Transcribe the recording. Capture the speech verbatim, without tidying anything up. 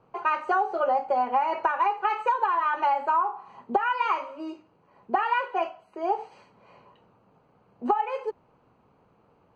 Infraction sur le terrain, par infraction dans la maison, dans la vie, dans l'affectif, voler du